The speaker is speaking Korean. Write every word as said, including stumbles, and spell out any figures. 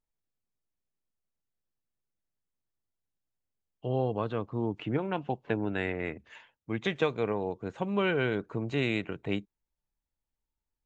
어, 맞아. 그 김영란법 때문에 물질적으로 그 선물 금지로 돼